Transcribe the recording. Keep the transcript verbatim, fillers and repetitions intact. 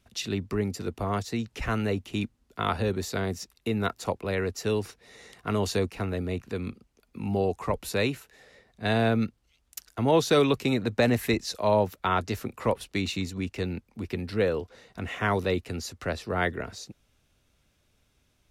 actually bring to the party? Can they keep our herbicides in that top layer of tilth? And also, can they make them more crop safe? Um, I'm also looking at the benefits of our different crop species we can we can drill and how they can suppress ryegrass.